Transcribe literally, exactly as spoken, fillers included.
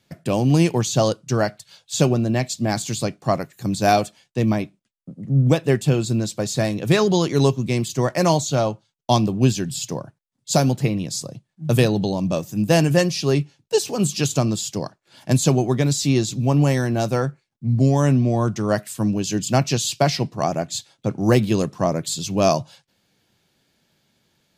only or sell it direct. So when the next Masters Like product comes out, they might wet their toes in this by saying available at your local game store and also on the Wizards store simultaneously, available on both. And then eventually this one's just on the store. And so what we're going to see is one way or another, more and more direct from Wizards, not just special products, but regular products as well.